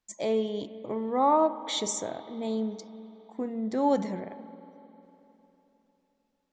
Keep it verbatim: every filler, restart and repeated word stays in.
a Rakshasa named Kundodhara.